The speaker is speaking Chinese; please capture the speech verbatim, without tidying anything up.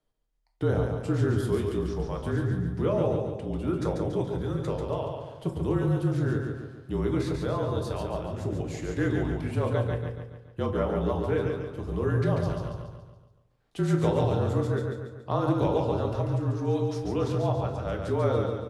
对啊，就是所以就是说嘛，就是你不要，我觉得找工作肯定能找得到。就很多人他就是有一个什么样的想法呢？就是我学这个，我就必须要干这个，要不然我浪费了。就很多人这样想的，就是搞得好像说是啊，就搞得好像他们就是说，除了生化反才之外，